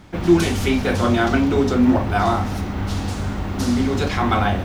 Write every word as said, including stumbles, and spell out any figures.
ดู Netflix แต่ตอนนี้มันดูจนหมดแล้วอ่ะมันไม่รู้จะทำอะไร